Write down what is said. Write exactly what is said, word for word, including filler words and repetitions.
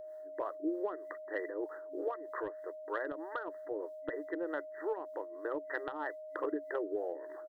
But one potato, one crust of bread, a mouthful of bacon, and a drop of milk, and I put it to warm.